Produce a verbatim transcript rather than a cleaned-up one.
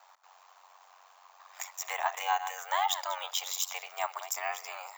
Сбер, а ты, а ты знаешь, что у меня через четыре дня будет день рождения?